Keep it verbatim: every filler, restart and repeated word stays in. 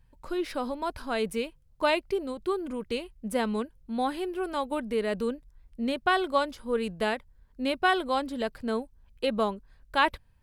অক্ষয় সহমত হয় যে, কয়েকটি নতুন রুটে যেমন মহেন্দ্রনগর দেরাদুন, নেপালগঞ্জ হরিদ্বার, নেপালগঞ্জ লক্ষ্নৌ এবং কাঠমান্ডু